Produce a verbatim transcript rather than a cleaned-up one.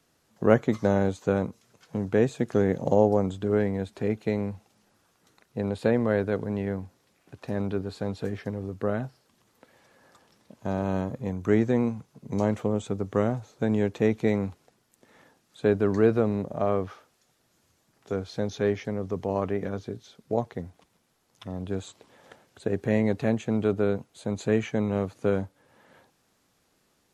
recognize that basically all one's doing is taking, in the same way that when you attend to the sensation of the breath, uh, in breathing, mindfulness of the breath, then you're taking, say, the rhythm of the sensation of the body as it's walking, and just, say, paying attention to the sensation of the